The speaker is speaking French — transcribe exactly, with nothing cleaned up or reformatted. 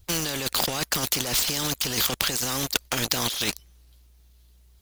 ne le croit quand il affirme qu'il représente un danger.